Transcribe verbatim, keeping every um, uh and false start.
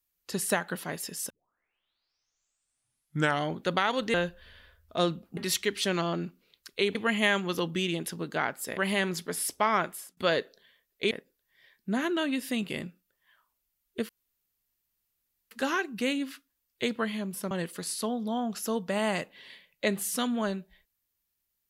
to sacrifice his son. Now, the Bible did a, a description on Abraham was obedient to what God said. Abraham's response, but now I know you're thinking, if God gave Abraham something for so long, so bad, and someone